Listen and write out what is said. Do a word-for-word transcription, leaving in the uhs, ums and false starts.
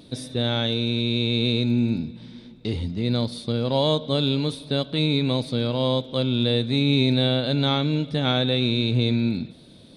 نستعين اهدنا الصراط المستقيم صراط الذين أنعمت عليهم